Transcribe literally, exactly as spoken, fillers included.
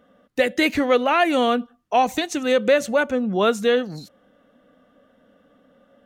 that they could rely on offensively. Their best weapon was their